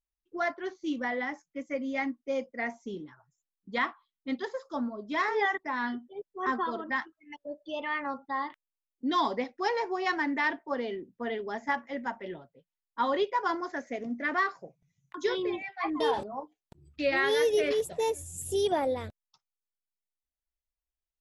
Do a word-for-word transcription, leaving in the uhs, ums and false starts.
cuatro sílabas que serían tetrasílabas, ¿ya? Entonces, como ya están acordados... Lo quiero anotar. No, después les voy a mandar por el, por el WhatsApp el papelote. Ahorita vamos a hacer un trabajo. Yo te he mandado que hagas esto. Dijiste sílaba.